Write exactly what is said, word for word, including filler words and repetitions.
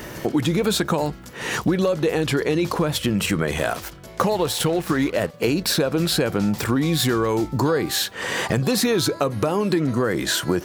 Would you give us a call? We'd love to answer any questions you may have. Call us toll-free at eight seven seven, three zero, GRACE. And this is Abounding Grace with